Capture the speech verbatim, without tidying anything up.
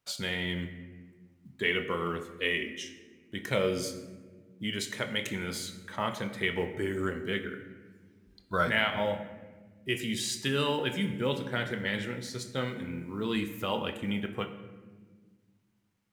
last name, date of birth, age, because you just kept making this content table bigger and bigger. Right. Now, if you still, if you built a content management system and really felt like you need to put